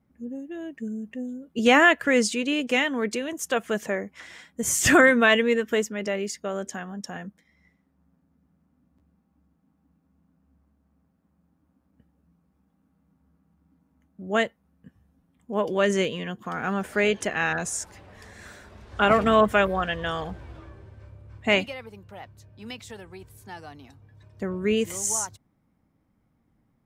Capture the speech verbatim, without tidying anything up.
Yeah, Chris, Judy again. We're doing stuff with her. This story reminded me of the place my dad used to go all the time one time. What what was it, Unicorn? I'm afraid to ask. I don't know if I want to know. Hey. Let me get everything prepped. You make sure the wreath's snug on you. The wreath's